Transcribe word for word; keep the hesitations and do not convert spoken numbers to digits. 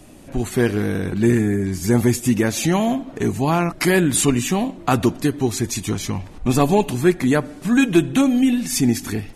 pour faire euh, les investigations et voir quelles solutions adopter pour cette situation. Nous avons trouvé qu'il y a plus de deux mille sinistrés.